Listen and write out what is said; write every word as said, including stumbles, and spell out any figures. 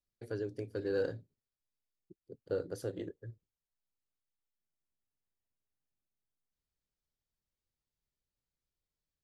fazer o que tem que fazer da, da, da sua vida, né?